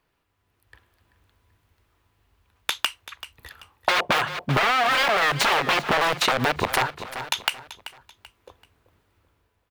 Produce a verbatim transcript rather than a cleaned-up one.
Ọkpa bụ ihe a na-eji agba pụrụ iche emepụta.